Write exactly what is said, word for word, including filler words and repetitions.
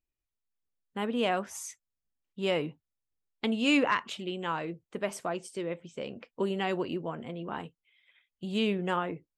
Nobody else. You. And you actually know the best way to do everything, or you know what you want anyway. You know